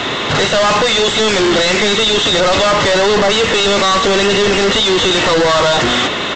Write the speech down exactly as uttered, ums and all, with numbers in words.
ये सब आपको यूसी में मिल रहे हैं, कहीं से यूसी लिख रहा तो आप कह रहे हो भाई ये पेज में कहाँ से मिलेंगे, जब इनके नीचे यूसी लिखा हुआ आ रहा है।